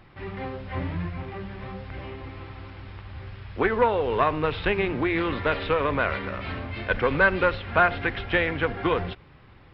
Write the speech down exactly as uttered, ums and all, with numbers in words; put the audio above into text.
We roll on the singing wheels that serve America, a tremendous fast exchange of goods